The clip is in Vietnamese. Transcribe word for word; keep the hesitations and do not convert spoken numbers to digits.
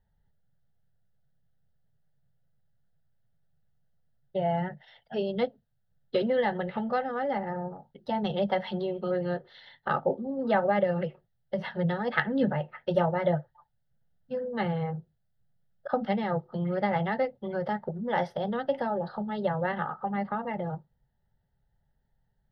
Dạ, thì nó kiểu như là mình không có nói là cha mẹ đây, tại vì nhiều người người- họ cũng giàu ba đời. Tại sao mình nói thẳng như vậy là giàu ba đời, nhưng mà không thể nào người ta lại nói cái người ta cũng lại sẽ nói cái câu là không ai giàu ba họ, không ai khó ba đời.